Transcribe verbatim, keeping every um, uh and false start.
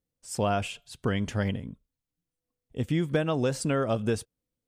slash spring training. If you've been a listener of this